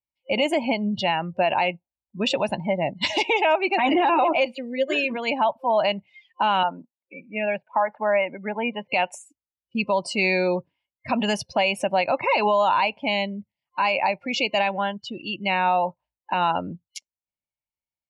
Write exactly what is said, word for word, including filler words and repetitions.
It is a hidden gem, but I wish it wasn't hidden, you know, because I know. It, it's really, really helpful. And, um, you know, there's parts where it really just gets people to come to this place of like, okay, well, I can, I, I appreciate that I want to eat now, um,